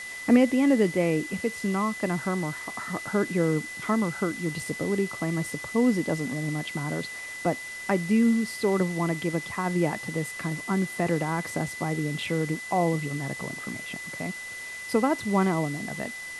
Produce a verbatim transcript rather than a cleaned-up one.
I mean, at the end of the day, if it's not going to harm or hurt your harm or hurt your disability claim, I suppose it doesn't really much matters. But I do sort of want to give a caveat to this kind of unfettered access by the insurer to all of your medical information. Okay, so that's one element of it.